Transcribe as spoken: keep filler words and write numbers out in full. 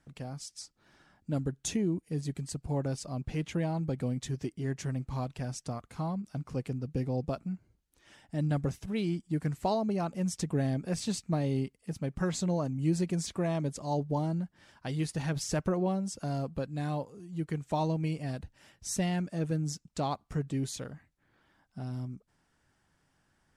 podcasts. Number two is you can support us on Patreon by going to the ear training podcast dot com and clicking the big old button. And number three, you can follow me on Instagram. It's just my it's my personal and music Instagram. It's all one. I used to have separate ones, uh, but now you can follow me at sam evans dot producer. Um,